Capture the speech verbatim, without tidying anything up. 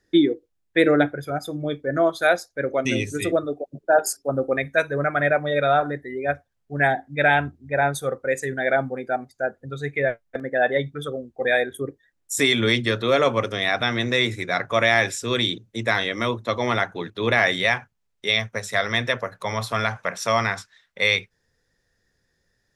pero las personas son muy penosas, pero cuando Sí, incluso sí. cuando conectas, cuando conectas de una manera muy agradable, te llega una gran, gran sorpresa y una gran bonita amistad. Entonces queda- me quedaría incluso con Corea del Sur. Sí, Luis, yo tuve la oportunidad también de visitar Corea del Sur y, y también me gustó como la cultura de allá y en especialmente pues cómo son las personas. Eh,